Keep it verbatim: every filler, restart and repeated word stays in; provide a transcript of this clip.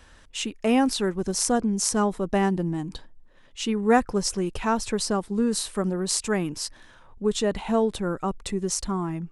She answered with a sudden self-abandonment. She recklessly cast herself loose from the restraints which had held her up to this time.